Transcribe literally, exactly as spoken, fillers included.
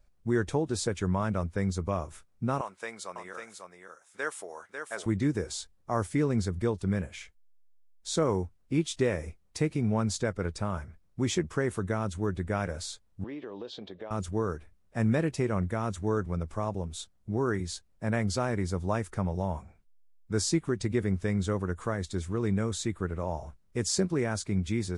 We are told to set your mind on things above, not on things on, on the, earth. Things on the earth. Therefore, Therefore, as we do this, our feelings of guilt diminish. So, each day, taking one step at a time, we should pray for God's word to guide us, read or listen to God's word, and meditate on God's word when the problems, worries, and anxieties of life come along. The secret to giving things over to Christ is really no secret at all. It's simply asking Jesus